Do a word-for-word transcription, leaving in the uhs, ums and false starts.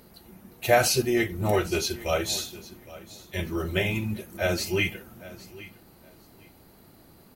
Cassidy ignored this advice and remained as leader.